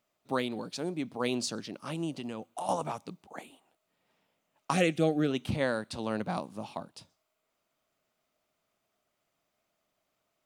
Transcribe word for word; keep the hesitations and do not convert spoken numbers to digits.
brain works. I'm going to be a brain surgeon. I need to know all about the brain. I don't really care to learn about the heart.